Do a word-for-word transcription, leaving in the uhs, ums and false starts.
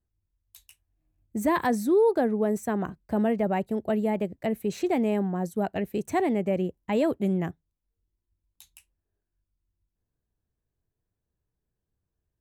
Za a zuga ruwan sama kamar da bakin ƙwarya daga ƙarfe shida na yamma zuwa ƙarfe tara na dare a yau ɗin nan.